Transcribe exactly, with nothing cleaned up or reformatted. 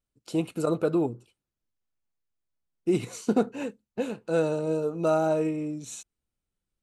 tinha que pisar no pé do outro. Isso. Ah, mas